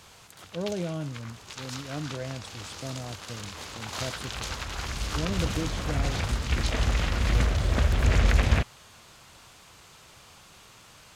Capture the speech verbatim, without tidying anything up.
early on when, when the Yum Brands were spun off from, from PepsiCo, one of the big strategies